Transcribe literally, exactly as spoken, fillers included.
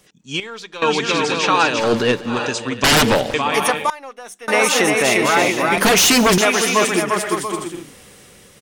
Years ago, when she was a child, it, with this revival. It's a Final Destination thing, right? Because she was never supposed to...